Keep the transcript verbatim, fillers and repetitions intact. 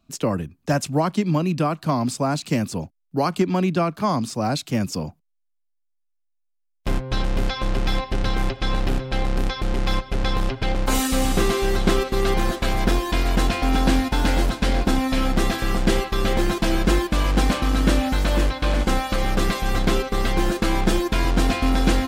started. That's rocketmoney.com slash cancel. rocketmoney.com slash cancel.